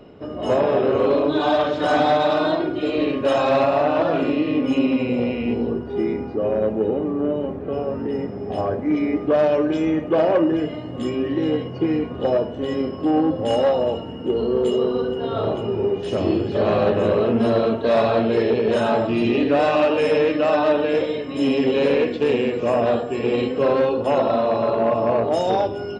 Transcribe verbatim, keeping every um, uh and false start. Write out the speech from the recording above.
দলে দলে মিলেছে কতক ভক্ত সংসারণ তলে আজি দলে দলে মিলেছে কতক ভক্ত।